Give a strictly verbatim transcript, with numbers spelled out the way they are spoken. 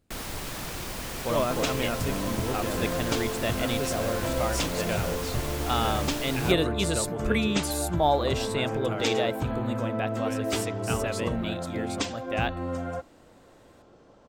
Well, I mean, obviously they kind of reached that N H L or start. Um, and he had a, he's a pretty small-ish sample of data. I think only going back to last like six, seven, eight years, something like that.